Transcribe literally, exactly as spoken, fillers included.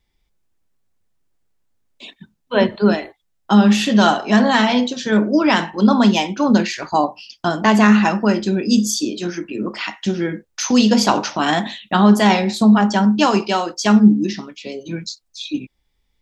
对对，呃，是的，原来就是污染不那么严重的时候，嗯、大家还会就是一起，就是比如开，就是出一个小船，然后在松花江钓一钓江鱼什么之类的，就是去